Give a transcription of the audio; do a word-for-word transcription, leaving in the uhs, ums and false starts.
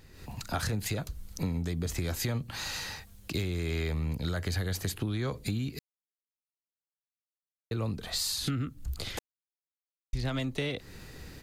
agencia de investigación eh, la que saca este estudio, y de Londres. Uh-huh. Precisamente